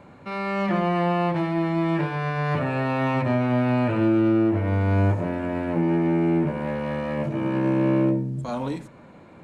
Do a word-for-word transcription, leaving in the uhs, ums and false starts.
Finally,